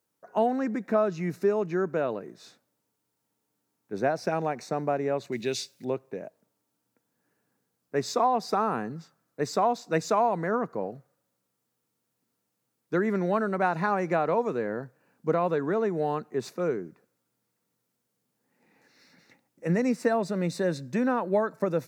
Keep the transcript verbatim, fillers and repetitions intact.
only because you filled your bellies. Does that sound like somebody else we just looked at? They saw signs. They saw, they saw a miracle. They're even wondering about how he got over there, but all they really want is food. And then he tells them, he says, do not work for the